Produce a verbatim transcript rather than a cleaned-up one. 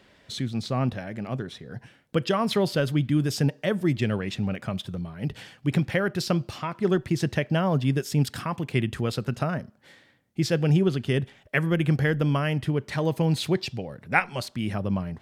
Susan Sontag and others here. But John Searle says we do this in every generation when it comes to the mind. We compare it to some popular piece of technology that seems complicated to us at the time. He said when he was a kid, everybody compared the mind to a telephone switchboard. That must be how the mind